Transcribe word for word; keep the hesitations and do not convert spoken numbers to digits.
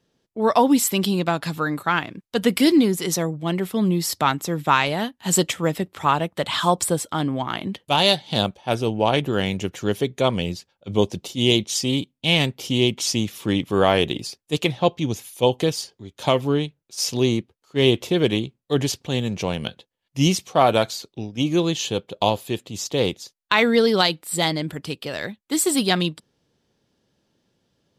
We're always thinking about covering crime, but the good news is our wonderful new sponsor, Viia, has a terrific product that helps us unwind. Viia Hemp has a wide range of terrific gummies of both the T H C and T H C-free varieties. They can help you with focus, recovery, sleep, creativity, or just plain enjoyment. These products legally ship to all fifty states. I really liked Zen in particular. This is a yummy